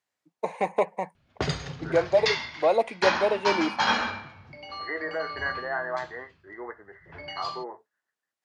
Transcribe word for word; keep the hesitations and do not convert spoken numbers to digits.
الجمبري بقول لك الجمبري غلي. غيري بقى مش هنعمل ايه يعني، واحد ايه بيجوا مش مش على طول.